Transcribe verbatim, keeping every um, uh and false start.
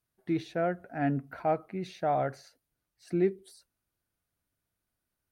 T-shirt and khaki shorts sleeves